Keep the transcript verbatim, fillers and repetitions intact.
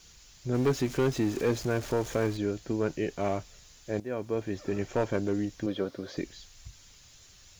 Number sequence is S nine four five zero two one eight R and date of birth is twenty-fourth February two thousand twenty-six.